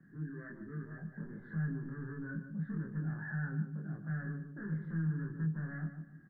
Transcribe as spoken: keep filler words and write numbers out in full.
والواجبين والإحسان إليهما وصلة الأرحام والأقارب والإحسان إلى الفقراء